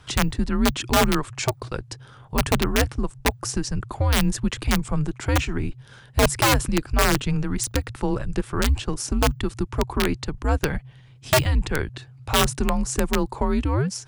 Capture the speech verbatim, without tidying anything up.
to the rich odor of chocolate, or to the rattle of boxes and coins which came from the treasury, and scarcely acknowledging the respectful and deferential salute of the procurator brother, he entered, passed along several corridors,